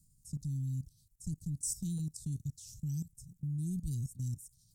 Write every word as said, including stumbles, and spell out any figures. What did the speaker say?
to doing to continue to attract new business